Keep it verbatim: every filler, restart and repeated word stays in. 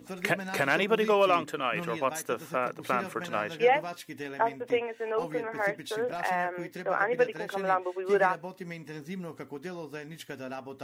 Can, can anybody go along tonight, or what's the uh, the plan for tonight? Yes, that's the thing. It's an open rehearsal, um, so anybody can come along, but we would ask